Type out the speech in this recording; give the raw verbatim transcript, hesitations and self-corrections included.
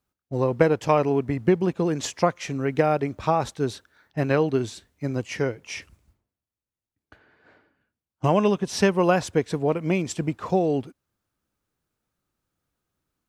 although a better title would be Biblical Instruction Regarding Pastors and Elders in the Church. I want to look at several aspects of what it means to be called